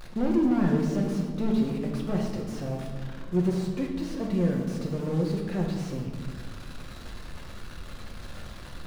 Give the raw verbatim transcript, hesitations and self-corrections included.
Lady Miley's sense of duty expressed itself with the strictest adherence to the laws of courtesy.